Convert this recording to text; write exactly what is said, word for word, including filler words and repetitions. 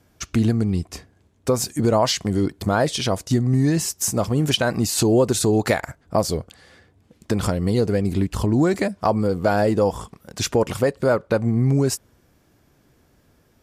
spielen wir nicht. Das überrascht mich, weil die Meisterschaft, die müsste es nach meinem Verständnis so oder so geben. Also, dann können mehr oder weniger Leute schauen, aber weil doch der sportliche Wettbewerb, der muss